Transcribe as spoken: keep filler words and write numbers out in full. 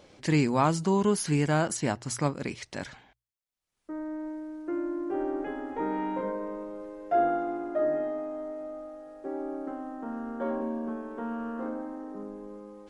Tri u As-Duru svira Svjatoslav Richter.